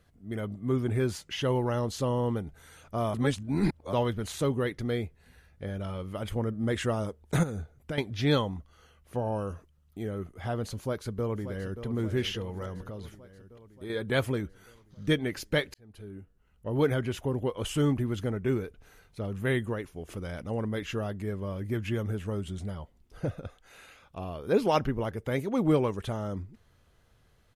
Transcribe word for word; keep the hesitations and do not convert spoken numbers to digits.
you know, moving his show around some. And uh, it's always been so great to me. And uh, I just want to make sure I thank Jim for, you know, having some flexibility, flexibility there to move his show around, because I definitely didn't expect him to, or wouldn't have just quote unquote assumed he was going to do it. So I was very grateful for that. And I want to make sure I give uh, give Jim his roses now. uh, there's a lot of people I could thank, and we will over time.